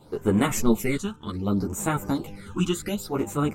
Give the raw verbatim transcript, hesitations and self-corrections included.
At the National Theatre on London's South Bank, we discuss what it's like